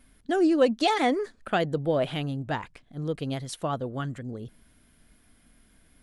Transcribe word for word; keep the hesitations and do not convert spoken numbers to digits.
"Know you again?" cried the boy, hanging back and looking at his father wonderingly.